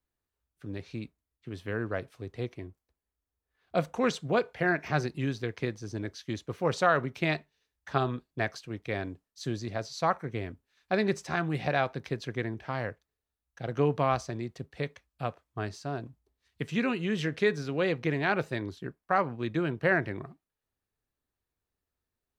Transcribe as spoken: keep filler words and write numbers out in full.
from the heat he was very rightfully taking. Of course, what parent hasn't used their kids as an excuse before? Sorry, we can't come next weekend. Susie has a soccer game. I think it's time we head out. The kids are getting tired. Gotta go, boss. I need to pick up my son. If you don't use your kids as a way of getting out of things, you're probably doing parenting wrong.